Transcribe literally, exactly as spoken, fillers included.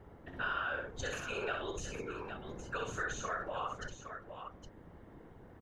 Uh, just being able to, being able to go for a short walk, for a short walk.